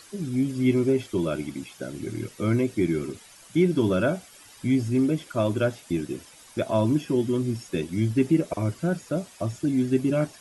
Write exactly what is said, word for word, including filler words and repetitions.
yüz yirmi beş dolar gibi işlem görüyor. Örnek veriyorum. bir dolara yüz yirmi beş kaldıraç girdi ve almış olduğun hisse yüzde bir artarsa aslında yüzde bir artık